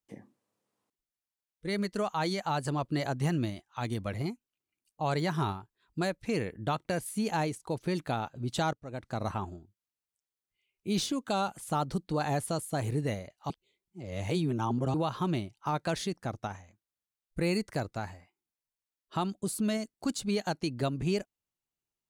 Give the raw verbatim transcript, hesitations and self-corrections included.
प्रिय मित्रों, आइए आज हम अपने अध्ययन में आगे बढ़ें और यहाँ मैं फिर डॉक्टर सी आई स्कोफिल्ड का विचार प्रकट कर रहा हूँ। यीशु का साधुत्व ऐसा सहृदय है विनम्र, वह हमें आकर्षित करता है, प्रेरित करता है। हम उसमें कुछ भी अति गंभीर